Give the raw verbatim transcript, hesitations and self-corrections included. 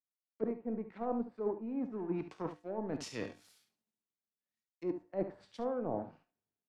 but it can become so easily performative. It's external.